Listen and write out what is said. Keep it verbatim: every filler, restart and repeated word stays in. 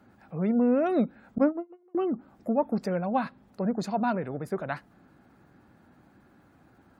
เฮ้ยมึงมึงมึงมึงมึงกูว่ากูเจอแล้วว่ะตัวนี้กูชอบมากเลยเดี๋ยวกูไปซื้อกันนะ